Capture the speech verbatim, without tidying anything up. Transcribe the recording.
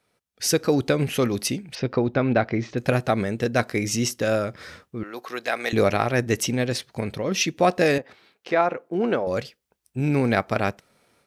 să căutăm soluții, să căutăm dacă există tratamente, dacă există lucruri de ameliorare, de ținere sub control și poate chiar uneori, nu neapărat